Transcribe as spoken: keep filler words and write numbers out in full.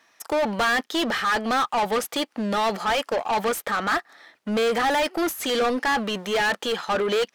को बाँकी भागमा अवस्थित नभएको अवस्थामा मेघालयको शिलोङका विद्यार्थीहरूले